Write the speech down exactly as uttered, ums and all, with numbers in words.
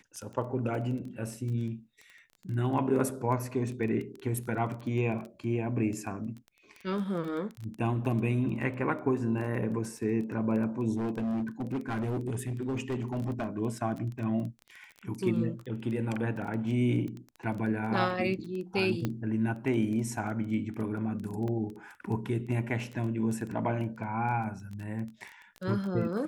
Essa faculdade, assim, não abriu as portas que eu esperei, que eu esperava que ia, que ia abrir, sabe? Aham. Então, também é aquela coisa, né? Você trabalhar para os outros é muito complicado. Eu, eu sempre gostei de computador, sabe? Então, eu queria, Sim. eu queria, na verdade, trabalhar Na área de ali, T I. ali na T I, sabe? De, de programador, porque tem a questão de você trabalhar em casa, né? Você, Aham.